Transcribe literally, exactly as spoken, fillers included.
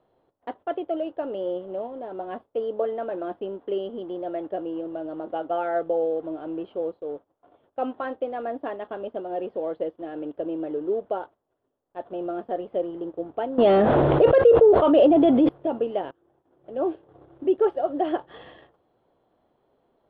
At pati tuloy kami 'no, na mga stable naman, mga simple, hindi naman kami yung mga magagarbo, mga ambisyoso. Kampante naman sana kami sa mga resources namin, kami malulupa at may mga sari-sariling kumpanya. Eh pati po kami ay nadadistabila. Ano? Because of the